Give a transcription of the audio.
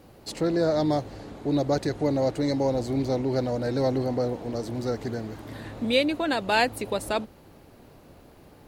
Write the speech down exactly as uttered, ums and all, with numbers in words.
Australia ama una bahati ya kuwa na watu wengi ambao wanazungumza lugha na wanaelewa lugha ambayo unazungumza ya Kilembe? Mimi niko na bahati kwa sababu